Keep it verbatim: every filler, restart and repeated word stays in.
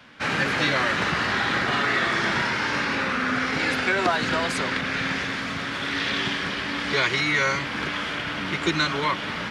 F D R. Oh yeah. He was paralyzed also. Yeah, he uh, he could not walk.